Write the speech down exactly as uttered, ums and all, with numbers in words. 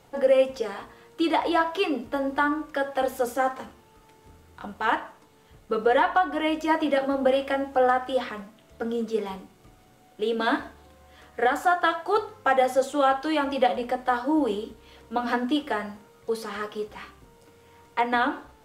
Gereja tidak yakin tentang ketersesatan. Empat, beberapa gereja tidak memberikan pelatihan penginjilan. Lima, rasa takut pada sesuatu yang tidak diketahui menghentikan usaha kita. Enam,